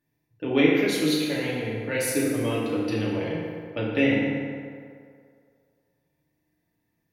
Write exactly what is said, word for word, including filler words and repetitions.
The waitress was carrying an aggressive amount of dinnerware, but then